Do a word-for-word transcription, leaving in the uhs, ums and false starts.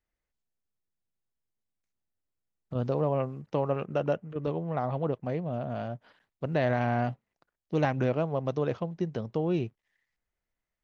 Ờ, tôi cũng đâu tôi đâu- đã, đã, tôi cũng làm không có được mấy mà à, vấn đề là tôi làm được á mà mà tôi lại không tin tưởng tôi.